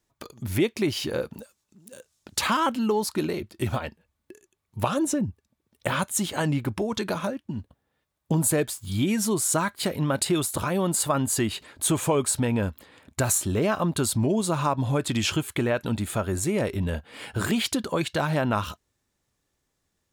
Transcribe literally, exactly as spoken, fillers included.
wirklich äh, tadellos gelebt. Ich meine, Wahnsinn. Er hat sich an die Gebote gehalten. Und selbst Jesus sagt ja in Matthäus dreiundzwanzig zur Volksmenge: Das Lehramt des Mose haben heute die Schriftgelehrten und die Pharisäer inne. Richtet euch daher nach